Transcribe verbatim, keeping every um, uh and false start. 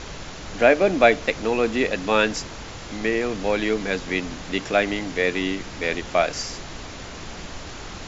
Driven by technology advance, mail volume has been declining very, very fast.